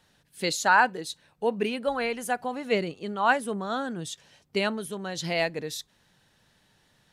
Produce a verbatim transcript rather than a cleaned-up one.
fechadas obrigam eles a conviverem. E nós, humanos, temos umas regras